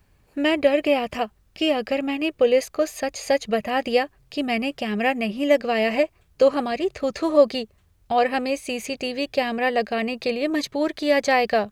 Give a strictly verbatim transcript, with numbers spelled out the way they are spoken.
मैं डर गया था कि अगर मैंने पुलिस को सच सच बता दिया कि मैंने कैमरा नहीं लगवाया है, तो हमारी थू थू होगी और हमें सी सी टी वी कैमरा लगाने के लिए मजबूर किया जाएगा।